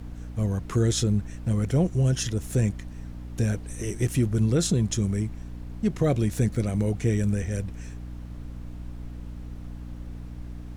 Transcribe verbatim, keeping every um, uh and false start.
or a person. Now, I don't want you to think that if you've been listening to me, you probably think that I'm okay in the head.